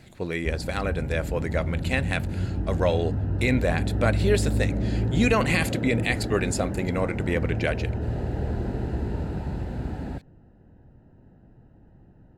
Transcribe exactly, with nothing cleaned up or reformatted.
equally as valid, and therefore the government can have a role in that. But here's the thing. You don't have to be an expert in something in order to be able to judge it.